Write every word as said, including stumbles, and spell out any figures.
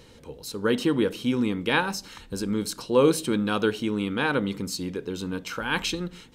pole. So right here we have helium gas. As it moves close to another helium atom, you can see that there's an attraction